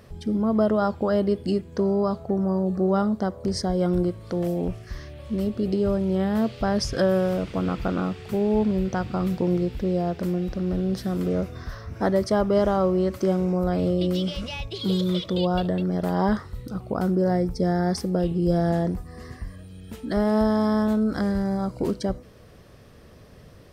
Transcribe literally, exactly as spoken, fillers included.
cuma baru aku edit gitu, aku mau buang tapi sayang gitu. Ini videonya pas eh, ponakan aku minta kangkung gitu ya teman-teman, sambil ada cabai rawit yang mulai mm, tua dan merah, aku ambil aja sebagian dan eh, aku ucap